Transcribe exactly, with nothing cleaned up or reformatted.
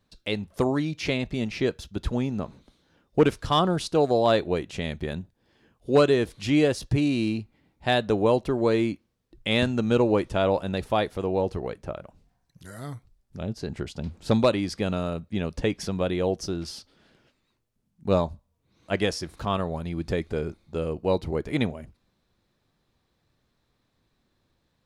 and three championships between them. What if Conor's still the lightweight champion? What if G S P had the welterweight and the middleweight title, and they fight for the welterweight title? Yeah. That's interesting. Somebody's going to, you know, take somebody else's, well, I guess if Conor won, he would take the, the welterweight. Anyway.